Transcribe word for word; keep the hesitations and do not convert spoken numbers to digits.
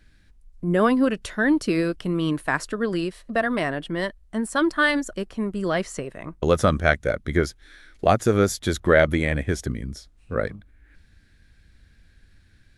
Knowing who to turn to can mean faster relief, better management, and sometimes it can be life-saving. Let's unpack that, because lots of us just grab the antihistamines, right?